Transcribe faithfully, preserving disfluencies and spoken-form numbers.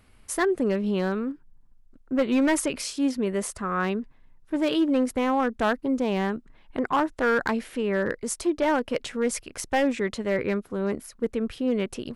something of him. But you must excuse me this time, for the evenings now are dark and damp, and Arthur, I fear, is too delicate to risk exposure to their influence with impunity.